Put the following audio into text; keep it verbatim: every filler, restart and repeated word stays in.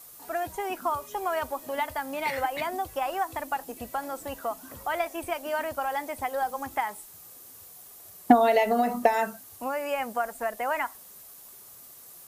Aprovechó y dijo, yo me voy a postular también al Bailando, que ahí va a estar participando su hijo. Hola Gise, aquí Barbie Corbalán te saluda, ¿cómo estás? Hola, ¿cómo estás? Muy bien, por suerte. Bueno,